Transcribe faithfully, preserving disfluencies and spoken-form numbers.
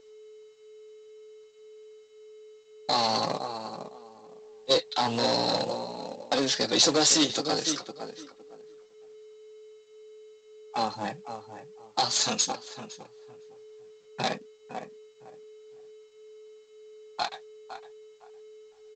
ああ、え、あのー、あれですか、やっぱ忙しいとかですかとかですかあ、はい。あ、はい。あ、そうそうそうそう。はい。はい。はい。はい。はい。